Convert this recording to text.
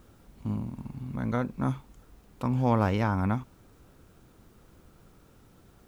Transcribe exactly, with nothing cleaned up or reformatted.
อืมมันก็เนาะต้องโฮหลายอย่างอะเนาะ